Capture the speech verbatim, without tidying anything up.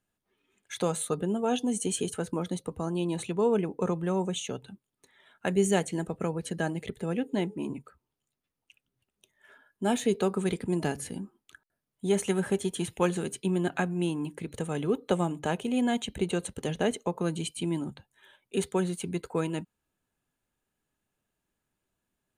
Что особенно важно, здесь есть возможность пополнения с любого лю- рублевого счета. Обязательно попробуйте данный криптовалютный обменник. Наши итоговые рекомендации. Если вы хотите использовать именно обменник криптовалют, то вам так или иначе придется подождать около десяти минут. Используйте биткоин